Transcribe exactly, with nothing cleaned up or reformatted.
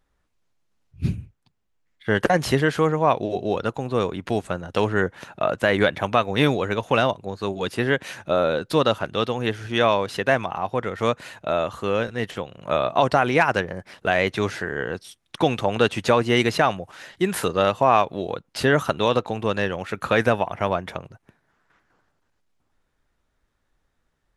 是，但其实说实话，我我的工作有一部分呢都是呃在远程办公，因为我是个互联网公司，我其实呃做的很多东西是需要写代码，或者说呃和那种呃澳大利亚的人来就是共同的去交接一个项目，因此的话，我其实很多的工作内容是可以在网上完成的。